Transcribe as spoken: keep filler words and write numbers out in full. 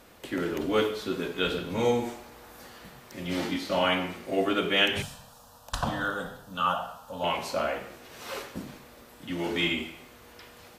Cure the wood so that it doesn't move, and you will be sawing over the bench here, not alongside. You will be